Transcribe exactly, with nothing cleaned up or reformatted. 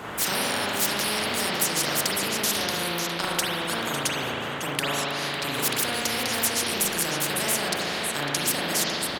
Doch die Luftqualität hat sich insgesamt verbessert. An dieser Messstelle